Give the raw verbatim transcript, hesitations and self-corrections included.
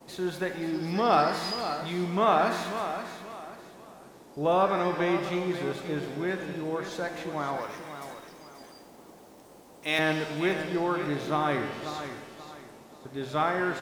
says that you must, you must love and obey Jesus is with your sexuality and with your desires. The desires